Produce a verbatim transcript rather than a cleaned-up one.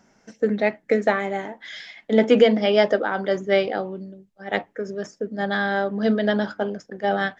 بس نركز على النتيجة النهائية هتبقى عاملة ازاي، او انه هركز بس ان انا مهم ان انا اخلص الجامعة.